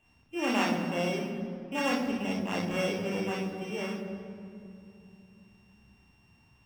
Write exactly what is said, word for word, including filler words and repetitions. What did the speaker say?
You and I were saved. No one's taken a five-year, it's really nice to you.